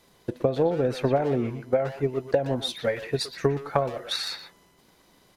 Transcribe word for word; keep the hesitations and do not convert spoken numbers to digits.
It was always a rally where he would demonstrate his true colors.